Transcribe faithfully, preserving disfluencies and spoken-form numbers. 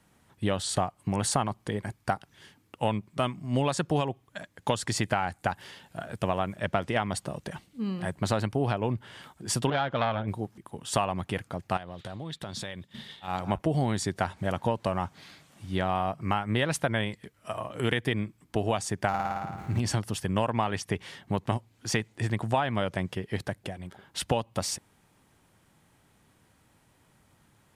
jossa mulle sanottiin, että on, mulla se puhelu koski sitä, että tavallaan epäiltiin M S-tautia. Mm. Että mä sain sen puhelun. Se tuli aika lailla niin kuin salama kirkkaalta taivalta ja muistan sen. Äh, mä puhuin sitä vielä kotona ja mä mielestäni äh, yritin puhua sitä niin sanotusti normaalisti, mutta sitten sit niin kuin vaimo jotenkin yhtäkkiä niin kuin spottasi.